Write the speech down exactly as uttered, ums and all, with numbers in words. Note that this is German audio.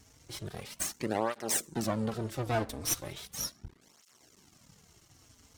Rechts, genauer des besonderen Verwaltungsrechts.